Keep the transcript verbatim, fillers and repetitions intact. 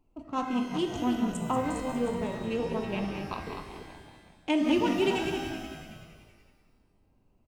Coffee each one is always fueled by real organic coffee. And we want you to get